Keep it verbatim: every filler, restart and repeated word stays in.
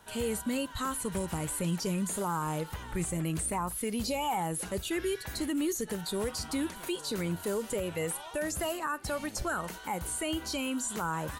K is made possible by Saint James Live, presenting South City Jazz, a tribute to the music of George Duke featuring Phil Davis, Thursday, October twelfth at Saint James Live,